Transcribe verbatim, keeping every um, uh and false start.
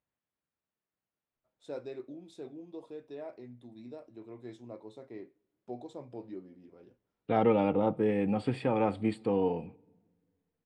O sea, tener un segundo G T A en tu vida, yo creo que es una cosa que pocos han podido vivir, vaya. Claro, la verdad, eh, no sé si habrás visto.